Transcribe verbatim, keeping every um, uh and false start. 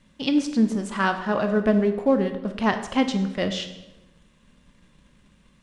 Instances have, however, been recorded of cats catching fish.